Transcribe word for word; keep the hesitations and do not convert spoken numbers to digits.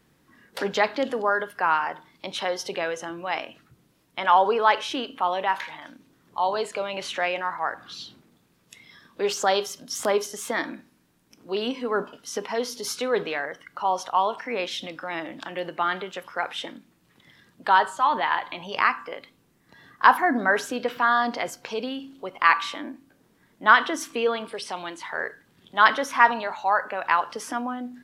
rejected the word of God, and chose to go his own way. And all we like sheep followed after him, always going astray in our hearts. We were slaves, slaves to sin. We who were supposed to steward the earth caused all of creation to groan under the bondage of corruption. God saw that, and he acted. I've heard mercy defined as pity with action, not just feeling for someone's hurt, not just having your heart go out to someone,